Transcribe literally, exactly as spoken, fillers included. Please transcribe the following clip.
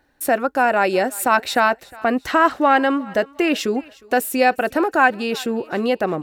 सर्वकाराय साक्षात् पन्थाह्वानं दत्तेषु तस्य प्रथमकार्येषु अन्यतमम्।